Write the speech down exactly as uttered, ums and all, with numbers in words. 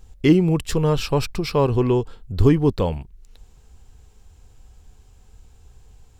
এই মূর্ছনার ষষ্ঠ স্বর হল ধৈবতম।